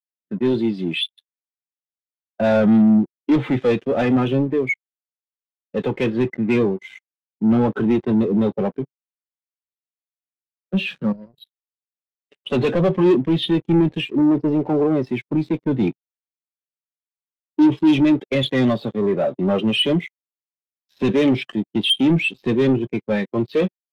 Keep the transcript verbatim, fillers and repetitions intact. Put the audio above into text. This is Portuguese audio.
Deus existe. Um, eu fui feito à imagem de Deus. Então quer dizer que Deus não acredita nele próprio? Acho que não. Portanto, acaba por, por existir aqui muitas, muitas incongruências. Por isso é que eu digo. Infelizmente, esta é a nossa realidade. E nós nascemos, sabemos que existimos, sabemos o que é que vai acontecer,